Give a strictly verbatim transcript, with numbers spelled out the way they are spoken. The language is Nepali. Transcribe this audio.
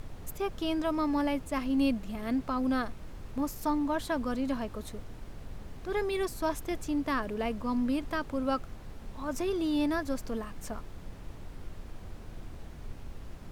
स्वास्थ्य केन्द्रमा मलाई चाहिने ध्यान पाउन म सङ्घर्ष गरिरहेको छु, तर मेरो स्वास्थ्य चिन्ताहरूलाई गम्भीरतापूर्वक अझै लिइएन जस्तो लाग्छ।